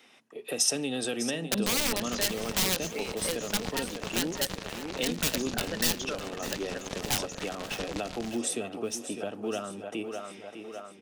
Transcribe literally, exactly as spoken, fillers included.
essendo in esaurimento, man mano che avanti il tempo costeranno ancora di più e in più danneggiano l'ambiente, lo sappiamo, cioè la combustione di questi carburanti